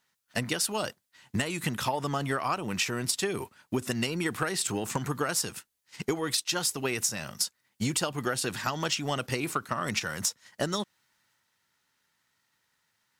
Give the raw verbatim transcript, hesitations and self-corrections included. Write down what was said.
And guess what? Now you can call them on your auto insurance too with the Name Your Price tool from Progressive. It works just the way it sounds. You tell Progressive how much you want to pay for car insurance, and they'll